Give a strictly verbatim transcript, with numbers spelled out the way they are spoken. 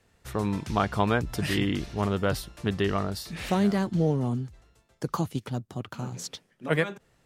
from my comment to be one of the best mid-D runners. Find out more on the Coffee Club podcast. Okay.